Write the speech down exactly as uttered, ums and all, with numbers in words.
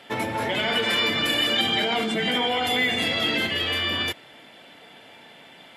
Can I have a second award, please?